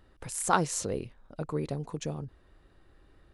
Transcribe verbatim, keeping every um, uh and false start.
"Precisely," agreed Uncle John.